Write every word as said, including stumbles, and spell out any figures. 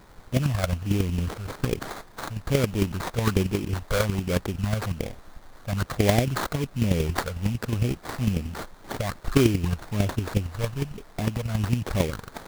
Then I had a view of Missus Hicks, incredibly distorted it was barely recognizable. Then a kaleidoscope maze of inchoate scenes shot through with flashes of vivid, agonizing color.